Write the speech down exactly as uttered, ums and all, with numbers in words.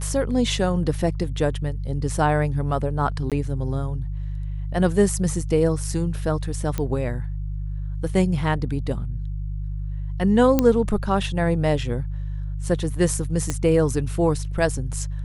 certainly shown defective judgment in desiring her mother not to leave them alone, and of this Missus Dale soon felt herself aware. The thing had to be done. And no little precautionary measure, such as this of Missus Dale's enforced presence,